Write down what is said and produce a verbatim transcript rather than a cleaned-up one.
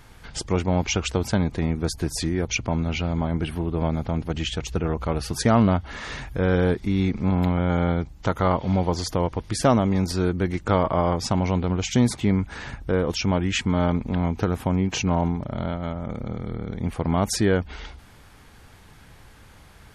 z prośbą o przekształcenie tej inwestycji. Ja przypomnę, że mają być wybudowane tam dwadzieścia cztery lokale socjalne i taka umowa została podpisana między B G K a samorządem leszczyńskim. Otrzymaliśmy telefoniczną informację